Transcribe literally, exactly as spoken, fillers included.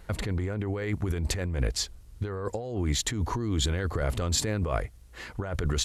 Aircraft can be underway within ten minutes. There are always two crews and aircraft on standby. Rapid response